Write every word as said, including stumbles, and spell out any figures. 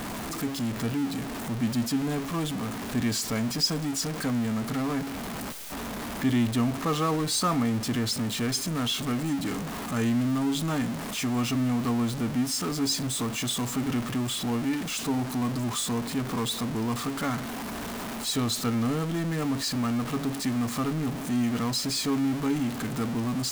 Какие-то люди. Убедительная просьба. Перестаньте садиться ко мне на кровать. Перейдем к, пожалуй, самой интересной части нашего видео, а именно узнаем, чего же мне удалось добиться за семьсот часов игры при условии, что около двухсот я просто был АФК. Все остальное время я максимально продуктивно фармил и играл сессионные бои, когда было настроение.